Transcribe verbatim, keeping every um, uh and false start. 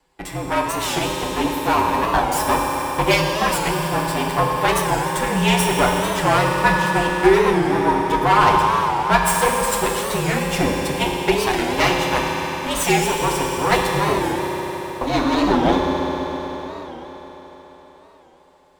To shape and farm Oxford. Again, that's been posted on Facebook two years ago to try and patch the ooh divide, but since switched to YouTube to get better engagement. He says it was a great move. Yeah, really.